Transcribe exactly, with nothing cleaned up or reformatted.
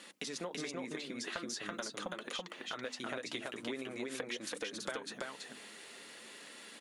It is not merely that he was handsome and accomplished, and that he had the gift of winning the affections of those about him.